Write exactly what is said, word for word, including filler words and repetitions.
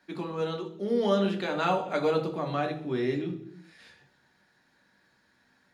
Fui comemorando um ano de canal, agora eu tô com a Mari Coelho.